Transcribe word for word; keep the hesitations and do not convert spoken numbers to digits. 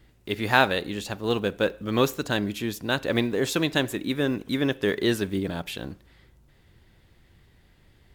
If you have it, you just have a little bit, but, but most of the time you choose not to. I mean, there's so many times that even even if there is a vegan option,